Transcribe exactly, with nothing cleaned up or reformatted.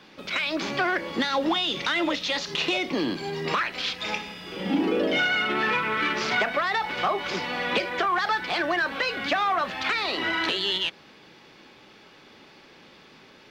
Tankster? Now wait, I was just kidding. March. Step right up, folks. Hit the rabbit and win a big jar of Tang.